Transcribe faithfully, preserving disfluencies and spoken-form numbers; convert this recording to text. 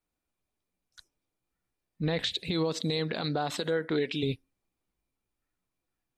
Next he was named ambassador to Italy.